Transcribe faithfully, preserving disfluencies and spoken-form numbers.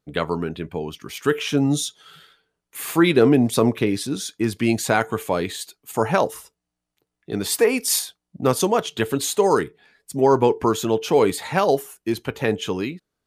government-imposed restrictions. Freedom, in some cases, is being sacrificed for health. In the States, not so much. Different story. It's more about personal choice. Health is potentially